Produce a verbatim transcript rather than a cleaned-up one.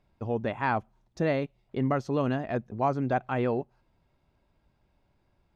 the hold they have today in Barcelona at wasm dot i o.